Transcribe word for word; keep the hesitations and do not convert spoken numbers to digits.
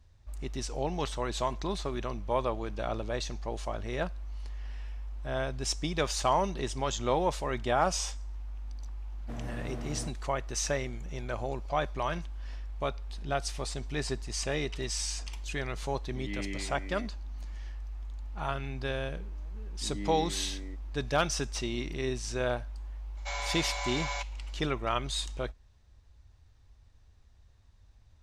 It is almost horizontal, so we don't bother with the elevation profile here. Uh, the speed of sound is much lower for a gas. Uh, it isn't quite the same in the whole pipeline, but let's for simplicity say it is three hundred forty meters yeah. per second. And uh, suppose yeah. the density is uh, fifty kilograms per